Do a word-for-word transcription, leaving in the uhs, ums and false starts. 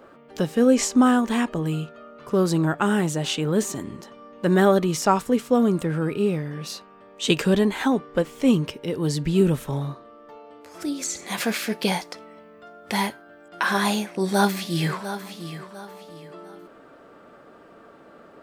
The filly smiled happily, closing her eyes as she listened, the melody softly flowing through her ears. She couldn't help but think it was beautiful. Please never forget that I love you. Love you. Love you.